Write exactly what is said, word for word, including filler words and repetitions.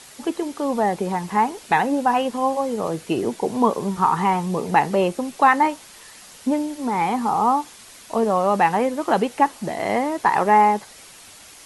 cái chung cư về thì hàng tháng bạn ấy đi vay thôi, rồi kiểu cũng mượn họ hàng, mượn bạn bè xung quanh ấy. Nhưng mà họ ôi rồi ôi bạn ấy rất là biết cách để tạo ra